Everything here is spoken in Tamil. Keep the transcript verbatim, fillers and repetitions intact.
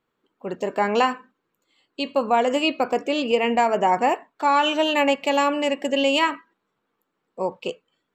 கொடுத்துருக்காங்களா? இப்போ வலதுகை பக்கத்தில் இரண்டாவதாக கால்கள் நனைக்கலாம்னு இருக்குது இல்லையா? ஓகே,